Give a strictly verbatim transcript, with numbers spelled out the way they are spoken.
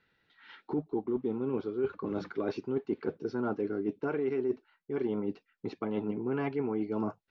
Kuku klubi mõnusas õhkkonnas kõlasid nutikate sõnadega kitarrihelid ja riimid, mis panid nii mõnegi muigama.